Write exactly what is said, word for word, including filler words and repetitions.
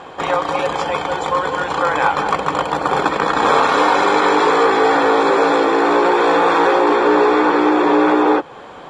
The O T at the Saint Louis for reverse burnout.